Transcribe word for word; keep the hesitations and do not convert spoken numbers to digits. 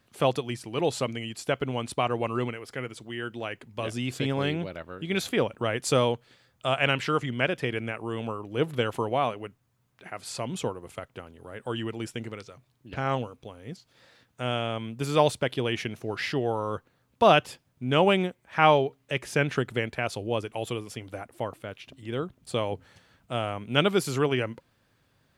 felt at least a little something. You'd step in one spot or one room, and it was kind of this weird, like, buzzy yeah, feeling. Sickly, whatever. You can just feel it, right? So, uh, and I'm sure if you meditate in that room or lived there for a while, it would have some sort of effect on you, right? Or you would at least think of it as a yeah. power place. Um, this is all speculation for sure, but knowing how eccentric Van Tassel was, it also doesn't seem that far-fetched either. So um, none of this is really... Um,